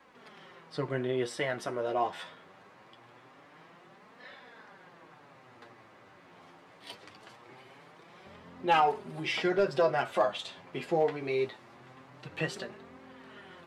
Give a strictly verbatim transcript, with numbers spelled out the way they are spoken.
So we're going to need to sand some of that off. Now, we should have done that first, before we made the piston.